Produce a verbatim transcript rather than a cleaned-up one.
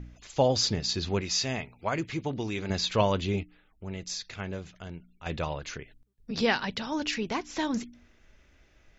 falseness is what he's saying. Why do people believe in astrology when it's kind of an idolatry? Yeah, idolatry, that sounds